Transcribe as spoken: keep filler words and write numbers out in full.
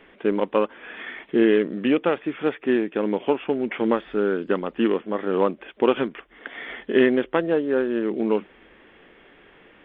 este mapa, eh, vi otras cifras que, que a lo mejor son mucho más eh, llamativas, más relevantes. Por ejemplo, en España hay, hay unos